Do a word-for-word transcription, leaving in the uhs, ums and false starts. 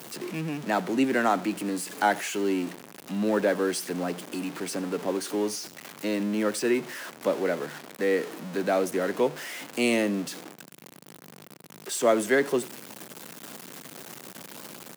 Mm-hmm. Now, believe it or not, Beacon is actually more diverse than like eighty percent of the public schools in New York City, but whatever. They, th- that was the article. And so I was very close.